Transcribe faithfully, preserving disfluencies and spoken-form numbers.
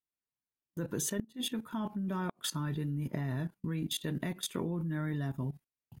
The percentage of carbon dioxide in the air reached an extraordinary level.